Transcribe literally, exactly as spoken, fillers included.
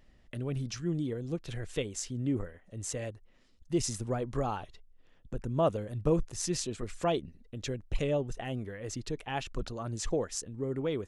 And when he drew near and looked at her face, he knew her, and said, "This is the right bride." But the mother and both the sisters were frightened, and turned pale with anger as he took Ashputtel on his horse and rode away with him.